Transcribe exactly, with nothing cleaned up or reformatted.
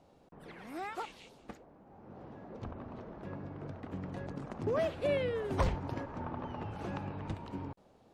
Woohoo!